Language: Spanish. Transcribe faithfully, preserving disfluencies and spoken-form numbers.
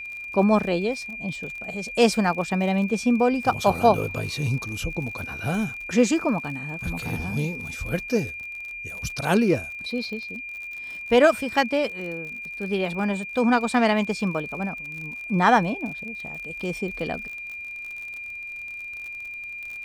como reyes en sus países. Es una cosa meramente simbólica. Estamos Ojo. hablando de países incluso como Canadá. Sí, sí, como Canadá. Como es que Canadá. es muy, muy fuerte. Y Australia. Sí, sí, sí. Pero fíjate, eh, tú dirías, bueno, esto es una cosa meramente simbólica. Bueno, nada menos, ¿eh? O sea, que hay que decir que, la,